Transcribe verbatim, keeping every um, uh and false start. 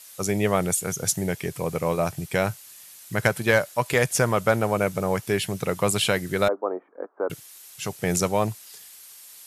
azért nyilván ezt, ezt, ezt mind a két oldalról látni kell. Meg hát ugye, aki egyszer már benne van ebben, ahogy te is mondtad, a gazdasági világban, és egyszer sok pénze van,